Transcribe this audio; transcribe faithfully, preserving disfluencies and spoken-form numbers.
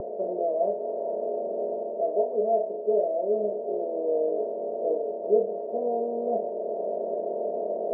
And what we have today is a Gibson